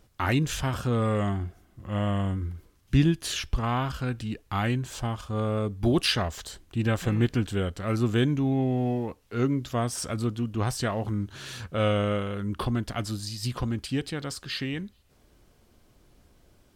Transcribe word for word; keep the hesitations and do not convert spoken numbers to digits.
einfache äh, Bildsprache, die einfache Botschaft, die da vermittelt wird. Also wenn du irgendwas, also du, du hast ja auch einen, äh, einen Kommentar, also sie, sie kommentiert ja das Geschehen.